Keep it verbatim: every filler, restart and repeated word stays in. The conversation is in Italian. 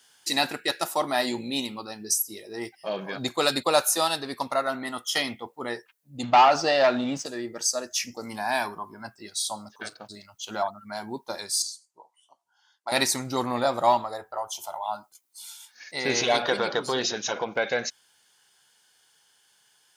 In altre piattaforme hai un minimo da investire, devi, di, quella, di quell'azione devi comprare almeno cento, oppure di base all'inizio devi versare cinquemila euro. Ovviamente io somme certo. così non ce le ho, non le ho mai avute e magari se un giorno le avrò, magari però ci farò altro. E sì, sì, anche perché poi senza competenze